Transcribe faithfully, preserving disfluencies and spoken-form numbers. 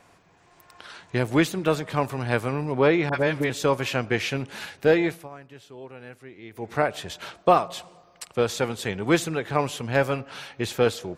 You have wisdom doesn't come from heaven. Where you have envy and selfish ambition, there you find disorder and every evil practice. But, verse seventeen, the wisdom that comes from heaven is first of all